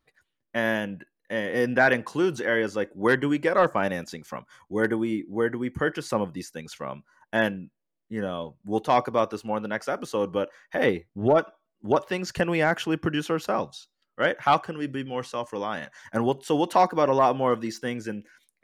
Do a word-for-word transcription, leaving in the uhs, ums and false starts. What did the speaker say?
And and that includes areas like, where do we get our financing from? Where do we where do we purchase some of these things from? And, you know, we'll talk about this more in the next episode, but hey, what what things can we actually produce ourselves, right? How can we be more self-reliant? And we'll so we'll talk about a lot more of these things in